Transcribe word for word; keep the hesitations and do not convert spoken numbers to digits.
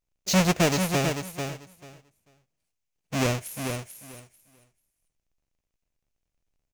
Cici karısı. Yes, yes, yes.